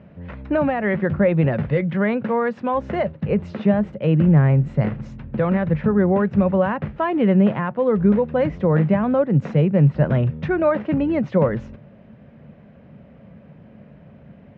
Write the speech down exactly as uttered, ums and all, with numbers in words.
No matter if you're craving a big drink or a small sip, it's just eighty-nine cents. Don't have the True Rewards mobile app? Find it in the Apple or Google Play Store to download and save instantly. True North Convenience Stores.